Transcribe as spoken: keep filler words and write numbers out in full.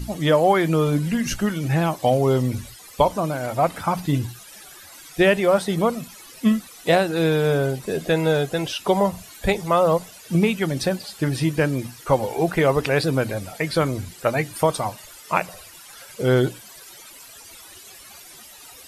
Vi er over i noget lys gylden her, og øhm, boblerne er ret kraftige. Det er de også i munden. Mm. Ja, øh, den, øh, den skummer pænt meget op. Medium intens, det vil sige, at den kommer okay op af glasset, men den er ikke sådan, den er ikke for travlt. Nej. Øh,